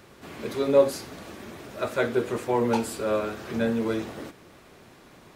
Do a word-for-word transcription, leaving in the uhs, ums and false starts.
It will not affect the performance uh, in any way.